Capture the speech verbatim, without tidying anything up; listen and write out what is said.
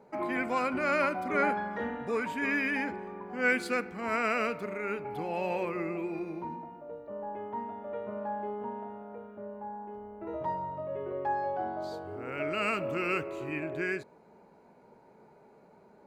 Qu'il va naître, bougie, et se perdre dans l'eau. C'est l'un d'eux qu'il désire.